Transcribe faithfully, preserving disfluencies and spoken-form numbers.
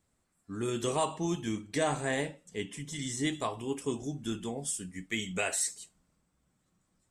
Le drapeau de Garay est utilisé par d'autres groupes de danse du Pays basque.